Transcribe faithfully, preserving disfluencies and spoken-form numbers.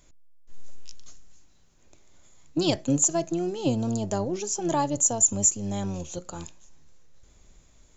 нет, танцевать не умею, но мне до ужаса нравится осмысленная музыка